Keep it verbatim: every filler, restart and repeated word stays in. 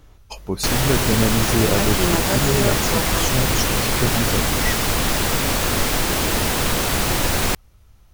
Il est alors possible d'analyser à l'aide de bouillons l'attribution sur différentes approches.